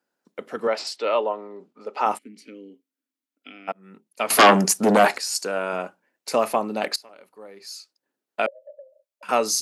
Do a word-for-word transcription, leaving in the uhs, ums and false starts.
progressed along the path until um, I found the next uh, until I found the next site of grace. Uh, has